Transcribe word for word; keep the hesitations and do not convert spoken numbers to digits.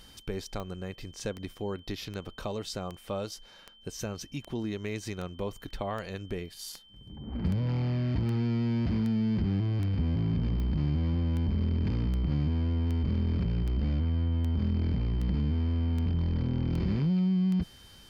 It's based on the nineteen seventy-four edition of a Color Sound fuzz that sounds equally amazing on both guitar and bass.